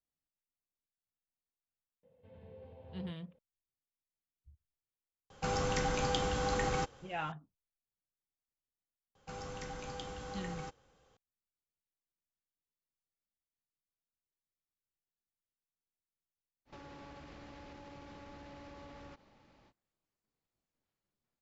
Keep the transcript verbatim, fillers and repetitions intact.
Mhm. Ja. Mhm.